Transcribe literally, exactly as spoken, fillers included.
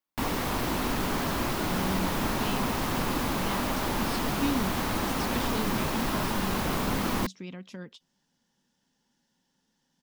At our church.